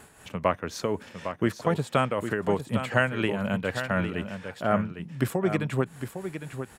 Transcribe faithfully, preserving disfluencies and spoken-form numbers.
backers. So we've quite a standoff here, both internally and, and externally. And externally. Um, before we get into it, before we get into it.